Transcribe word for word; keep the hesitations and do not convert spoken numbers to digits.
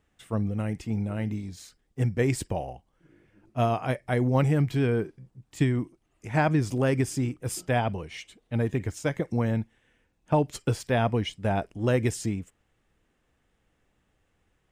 from the nineteen nineties in baseball. Uh, I, I want him to to have his legacy established. And I think a second win helps establish that legacy.